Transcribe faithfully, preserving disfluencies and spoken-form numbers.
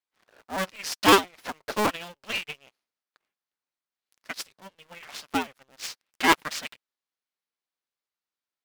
or at least die from corneal bleeding. That's the only way to survive in this godforsaken